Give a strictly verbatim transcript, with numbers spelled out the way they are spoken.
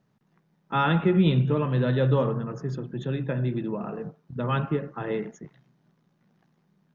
Ha anche vinto la medaglia d'oro nella stessa specialità individuale, davanti a Ezi.